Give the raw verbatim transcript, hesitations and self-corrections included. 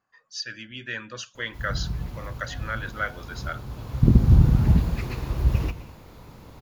Se divide en dos cuencas con ocasionales lagos de sal.